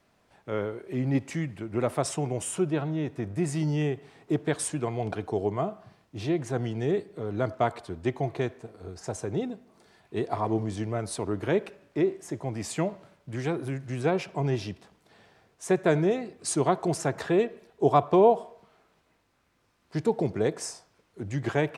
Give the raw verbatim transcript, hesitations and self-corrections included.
euh, et une étude de la façon dont ce dernier était désigné et perçu dans le monde gréco-romain, j'ai examiné euh, l'impact des conquêtes euh, sassanides et arabo-musulmanes sur le grec et ses conditions d'usage en Égypte. Cette année sera consacrée au rapport plutôt complexe du grec